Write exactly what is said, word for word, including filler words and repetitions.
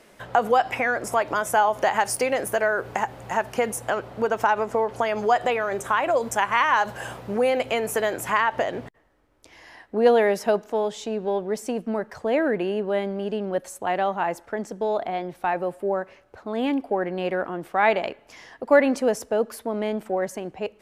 of what parents like myself that have students that are have kids with a five oh four plan, what they are entitled to have when incidents happen. Wheeler is hopeful she will receive more clarity when meeting with Slidell High's principal and five oh four plan coordinator on Friday. According to a spokeswoman for Saint